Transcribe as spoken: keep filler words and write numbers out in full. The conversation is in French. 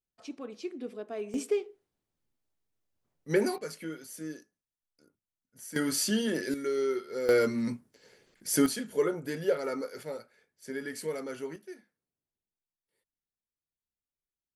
parti politique devrait pas exister. Mais non, parce que c'est c'est aussi le euh, c'est aussi le problème d'élire à la ma- enfin c'est l'élection à la majorité.